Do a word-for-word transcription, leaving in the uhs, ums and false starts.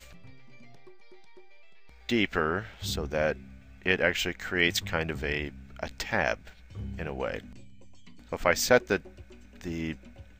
deeper so that it actually creates kind of a, a tab in a way. So if I set the, the